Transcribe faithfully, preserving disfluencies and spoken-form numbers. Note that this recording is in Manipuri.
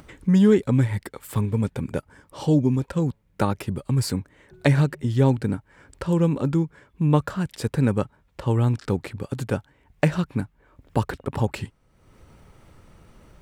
ꯃꯤꯑꯣꯏ ꯑꯃꯍꯦꯛ ꯐꯪꯕ ꯃꯇꯝꯗ ꯍꯧꯕ ꯃꯊꯧ ꯇꯥꯈꯤꯕ ꯑꯃꯁꯨꯡ ꯑꯩꯍꯥꯛ ꯌꯥꯎꯗꯅ ꯊꯧꯔꯝ ꯑꯗꯨ ꯃꯈꯥ ꯆꯠꯊꯅꯕ ꯊꯧꯔꯥꯡ ꯇꯧꯈꯤꯕ ꯑꯗꯨꯗ ꯑꯩꯍꯥꯛꯅ ꯄꯥꯈꯠꯄ ꯐꯥꯎꯈꯤ ꯫